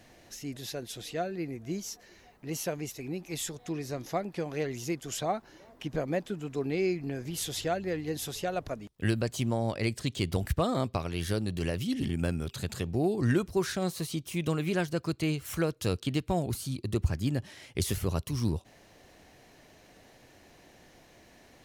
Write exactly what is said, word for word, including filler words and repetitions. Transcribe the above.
Si le centre social, l'Enedis, les services techniques et surtout les enfants qui ont réalisé tout ça, qui permettent de donner une vie sociale et un lien social à Pradines. Le bâtiment électrique est donc peint hein, par les jeunes de la ville, il est même très très beau. Le prochain se situe dans le village d'à côté, Flotte, qui dépend aussi de Pradines et se fera toujours.